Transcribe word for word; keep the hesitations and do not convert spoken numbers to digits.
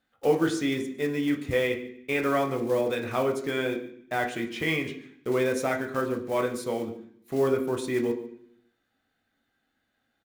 overseas in the U K and around the world, and how it's going to actually change the way that soccer cards are bought and sold for the foreseeable